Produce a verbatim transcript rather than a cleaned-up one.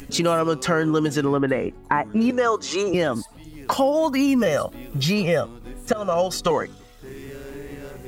You know what? I'm gonna turn lemons into lemonade. I emailed G M, cold email G M, telling the whole story.